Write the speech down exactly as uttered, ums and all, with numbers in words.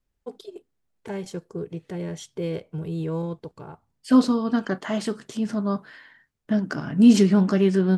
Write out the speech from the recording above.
早期退職、リタイアしてもいいよとか。そうそう、なんか退職金、その、なんかにじゅうよんかげつぶん